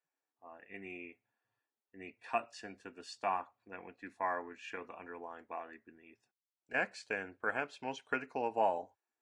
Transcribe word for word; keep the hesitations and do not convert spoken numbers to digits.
Uh, any any cuts into the stock that went too far would show the underlying body beneath. Next, and perhaps most critical of all,